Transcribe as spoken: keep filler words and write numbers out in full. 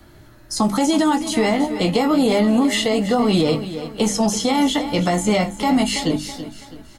Son président actuel est Gabriel Moshe Gorié et son siège est basé à Kameshli.